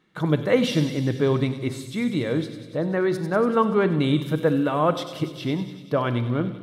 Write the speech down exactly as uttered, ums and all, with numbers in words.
accommodation in the building is studios, then there is no longer a need for the large kitchen, dining room,